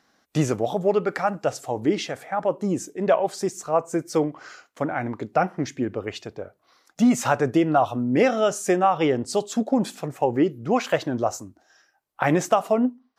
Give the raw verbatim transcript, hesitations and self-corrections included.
Diese Woche wurde bekannt, dass V W-Chef Herbert Diess in der Aufsichtsratssitzung von einem Gedankenspiel berichtete. Diess hatte demnach mehrere Szenarien zur Zukunft von V W durchrechnen lassen. Eines davon: